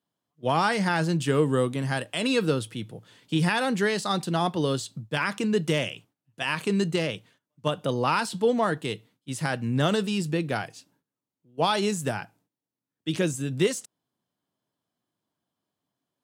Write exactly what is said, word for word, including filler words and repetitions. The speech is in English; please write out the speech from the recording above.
Why hasn't Joe Rogan had any of those people? He had Andreas Antonopoulos back in the day, back in the day. But the last bull market, he's had none of these big guys. Why is that? Because this